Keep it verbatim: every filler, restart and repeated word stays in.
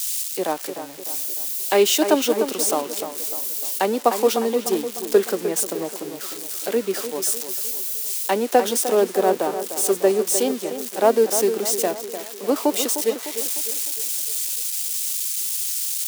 и раковины. А еще там живут русалки. Они похожи на людей, только вместо ног у них рыбий хвост. Они также строят города, создают семьи, радуются и грустят. В их обществе